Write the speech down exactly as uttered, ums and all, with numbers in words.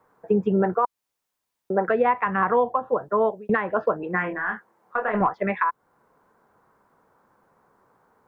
จริงๆมันก็มันก็แยกกันนะโรคก็ส่วนโรควินัยก็ส่วนวินัยนะเข้าใจหมอใช่ไหมคะ